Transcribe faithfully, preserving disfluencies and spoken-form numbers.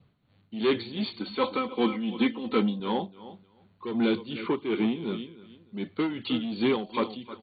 Il existe certains produits décontaminants, comme la diphtérine, mais peu utilisés en pratique